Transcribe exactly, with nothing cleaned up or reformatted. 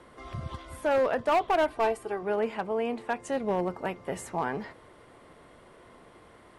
So adult butterflies that are really heavily infected will look like this one.